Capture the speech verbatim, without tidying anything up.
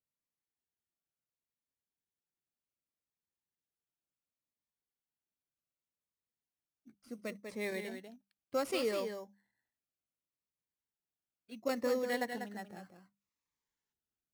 Súper chévere. ¿Tú has ido? ¿Y cuánto dura la caminata?